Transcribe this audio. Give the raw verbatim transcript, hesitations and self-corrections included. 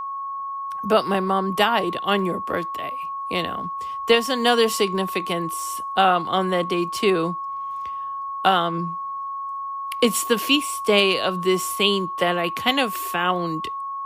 but my mom died on your birthday, you know. There's another significance um, on that day too. Um, it's the feast day of this saint that I kind of found